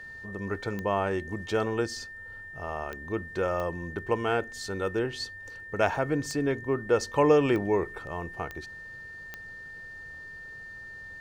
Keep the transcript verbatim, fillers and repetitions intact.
Them written by good journalists, uh, good um, diplomats and others, but I haven't seen a good uh, scholarly work on Pakistan.